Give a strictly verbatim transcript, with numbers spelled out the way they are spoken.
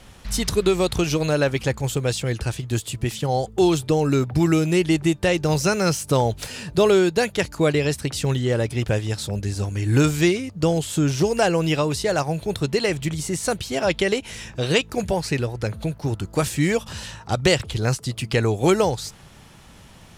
Titre de votre journal avec la consommation et le trafic de stupéfiants en hausse dans le Boulonnais. Les détails dans un instant. Dans le Dunkerquois, les restrictions liées à la grippe aviaire sont désormais levées. Dans ce journal, on ira aussi à la rencontre d'élèves du lycée Saint-Pierre à Calais, récompensés lors d'un concours de coiffure. À Berck, l'Institut Callot relance